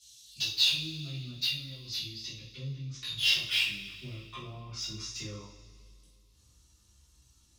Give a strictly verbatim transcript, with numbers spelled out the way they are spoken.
The two main materials used in the building's construction were glass and steel.